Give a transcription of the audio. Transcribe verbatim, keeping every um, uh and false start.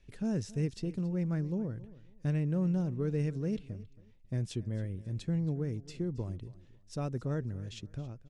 Because they have taken away my Lord, and I know not where they have laid him, answered Mary, and turning away, tear-blinded, saw the gardener as she thought.